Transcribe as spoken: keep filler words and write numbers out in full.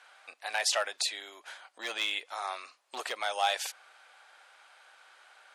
and I started to really um, look at my life